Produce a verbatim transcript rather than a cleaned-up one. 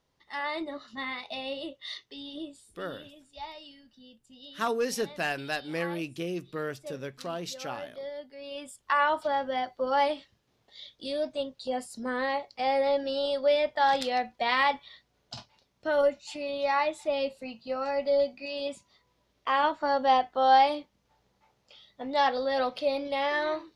I know my A B Cs. Birth. Yeah, you keep teaching. How is it then that Mary gave birth to the Christ child? Degrees, alphabet boy. You think you're smart, and me with all your bad poetry. I say freak your degrees, alphabet boy. I'm not a little kid now.